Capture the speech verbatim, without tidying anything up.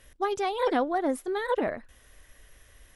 Why, Diana, what is the matter?